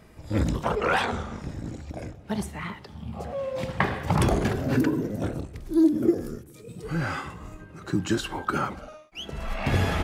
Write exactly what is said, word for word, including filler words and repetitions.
What is that? Well, look who just woke up.